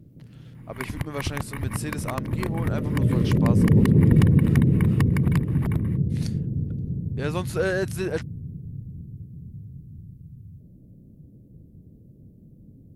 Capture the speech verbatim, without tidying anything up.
Aber ich würde mir wahrscheinlich so ein Mercedes A M G holen, einfach nur so als Spaßauto. Ja, sonst, äh, äh